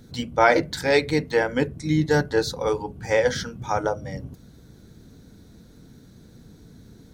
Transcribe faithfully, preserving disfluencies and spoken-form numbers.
Die Beiträge der Mitglieder des Europäischen Parlaments.